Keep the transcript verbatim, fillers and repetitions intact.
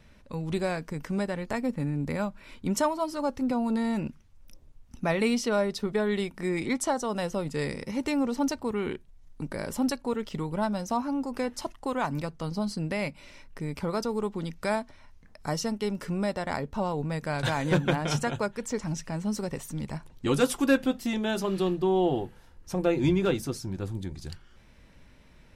우리가 그 금메달을 따게 되는데요. 임창호 선수 같은 경우는 말레이시아와의 조별리그 일 차전에서 이제 헤딩으로 선제골을 그러니까 선제골을 기록을 하면서 한국의 첫 골을 안겼던 선수인데 그 결과적으로 보니까 아시안게임 금메달의 알파와 오메가가 아니었나 시작과 끝을 장식한 선수가 됐습니다. 여자 축구대표팀의 선전도 상당히 의미가 있었습니다. 송지은 기자.